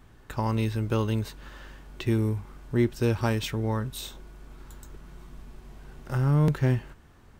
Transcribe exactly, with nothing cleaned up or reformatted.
colonies and buildings to reap the highest rewards. Okay.